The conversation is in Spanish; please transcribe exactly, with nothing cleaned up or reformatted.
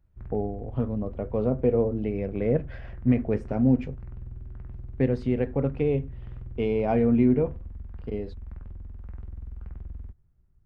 o alguna otra cosa, pero leer, leer me cuesta mucho. Pero sí recuerdo que eh, había un libro que es